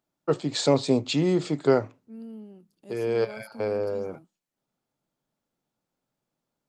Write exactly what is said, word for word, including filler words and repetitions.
A ficção científica, Hum, esse eu gosto muito eh, já.